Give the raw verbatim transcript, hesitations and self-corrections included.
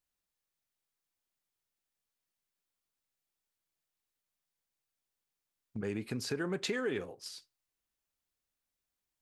Maybe consider materials.